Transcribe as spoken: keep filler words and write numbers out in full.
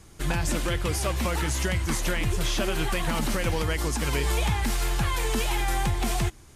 Massive record, sub focus, strength to strength. I shudder to think how incredible the record's going to be.